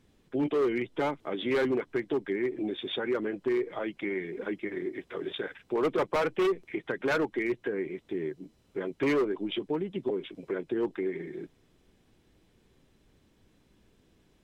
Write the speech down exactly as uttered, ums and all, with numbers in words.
punto de vista, allí hay un aspecto que necesariamente hay que hay que establecer. Por otra parte, está claro que este este planteo de juicio político es un planteo que